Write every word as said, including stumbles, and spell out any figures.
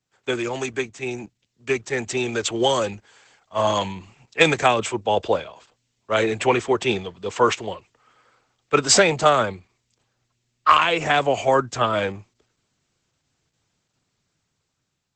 They're the only Big Ten, Big Ten team that's won um, in the college football playoff, right, in twenty fourteen, the, the first one. But at the same time, I have a hard time